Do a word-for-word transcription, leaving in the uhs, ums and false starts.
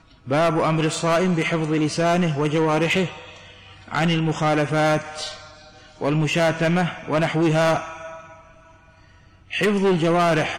باب أمر الصائم بحفظ لسانه وجوارحه عن المخالفات والمشاتمة ونحوها. حفظ الجوارح